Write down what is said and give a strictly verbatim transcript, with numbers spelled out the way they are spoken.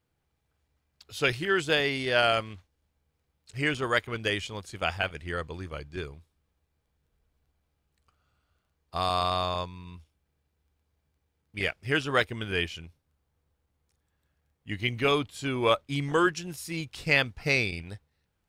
So here's a um, here's a recommendation. Let's see if I have it here. I believe I do. Um, yeah, here's a recommendation. You can go to uh, emergency campaign